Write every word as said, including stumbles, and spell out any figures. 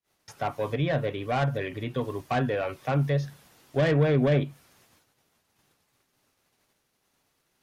Hasta podría derivar del grito grupal de danzantes "Wey, wey, wey".